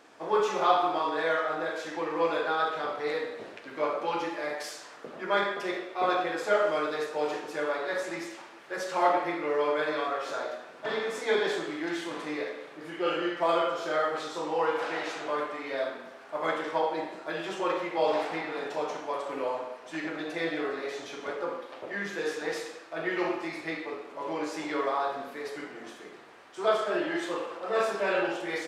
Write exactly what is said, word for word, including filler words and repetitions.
And once you have them on there, and next you're going to run an ad campaign, you've got budget X, you might take, allocate a certain amount of this budget and say, right, let's at least, let's target people who are already on our site. And you can see how this would be useful to you. If you've got a new product or service or some more information about the um, about your company, and you just want to keep all these people in touch with what's going on, so you can maintain your relationship with them, use this list, and you know that these people are going to see your ad in the Facebook newsfeed. So that's kind of useful, and that's the kind of most basic